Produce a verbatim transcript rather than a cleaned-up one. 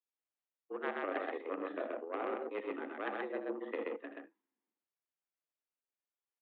Una classe conceptual és una classe de concepte.